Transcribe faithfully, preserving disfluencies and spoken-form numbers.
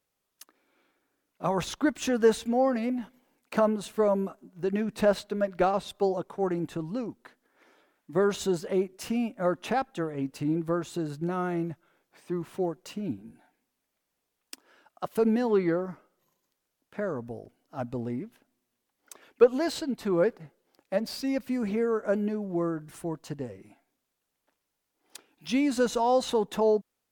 Our scripture this morning comes from the New Testament Gospel according to Luke, verses eighteen or chapter eighteen, verses nine through fourteen. A familiar parable, I believe. But listen to it and see if you hear a new word for today. Jesus also told